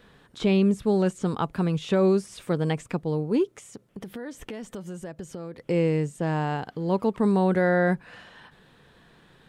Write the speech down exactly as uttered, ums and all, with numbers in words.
James will list some upcoming shows for the next couple of weeks. The first guest of this episode is a local promoter,